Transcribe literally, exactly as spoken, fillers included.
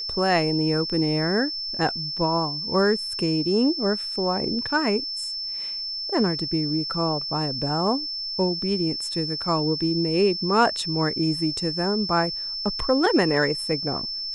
play in the open air, at ball, or skating, or flying kites, and are to be recalled by a bell, obedience to the call will be made much more easy to them by a preliminary signal,